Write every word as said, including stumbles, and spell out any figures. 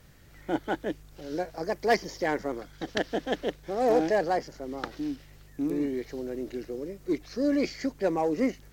I got the license down from her. I got that license from her. Mm. Mm. It's truly shook the Moses.